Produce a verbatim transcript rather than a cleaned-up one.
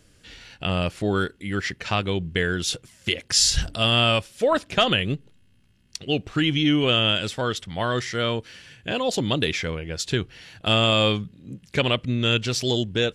uh, for your Chicago Bears fix. Uh, forthcoming, a little preview uh, as far as tomorrow's show, and also Monday's show, I guess, too. Uh, coming up in uh, just a little bit.